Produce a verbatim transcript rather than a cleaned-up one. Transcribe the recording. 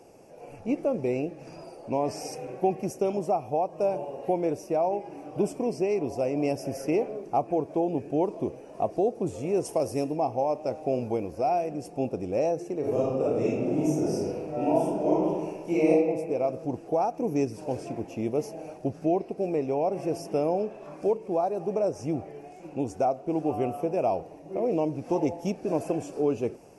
E também nós conquistamos a rota comercial dos cruzeiros. A M S C aportou no Porto há poucos dias, fazendo uma rota com Buenos Aires, Punta del Este, levando também turistas no nosso porto, que é considerado por quatro vezes consecutivas o porto com melhor gestão portuária do Brasil, nos dado pelo governo federal. Então, em nome de toda a equipe, nós estamos hoje aqui